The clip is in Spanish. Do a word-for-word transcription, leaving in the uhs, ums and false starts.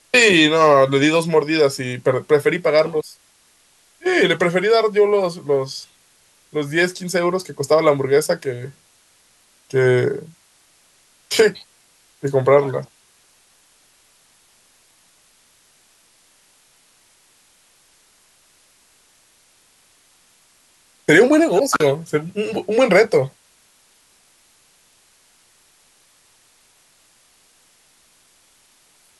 Sí, no, le di dos mordidas y pre- preferí pagarlos. Sí, le preferí dar yo los, los, los diez quince euros que costaba la hamburguesa que, que, que, que comprarla. Sería un buen negocio, sería un, un buen reto.